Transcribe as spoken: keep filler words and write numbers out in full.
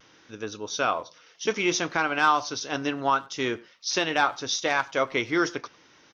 the visible cells. So if you do some kind of analysis and then want to send it out to staff to, okay, here's the